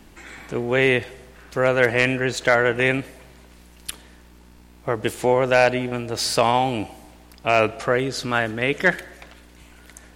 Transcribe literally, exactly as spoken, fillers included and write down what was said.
the way Brother Henry started in, or before that even the song, I'll Praise My Maker.